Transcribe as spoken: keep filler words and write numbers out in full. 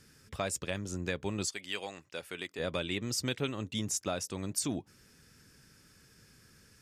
Preisbremsen der Bundesregierung. Dafür legte er bei Lebensmitteln und Dienstleistungen zu.